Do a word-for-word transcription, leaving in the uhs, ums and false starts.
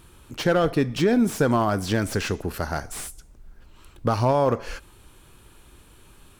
چرا که جنس ما از جنس شکوفه هست. بهار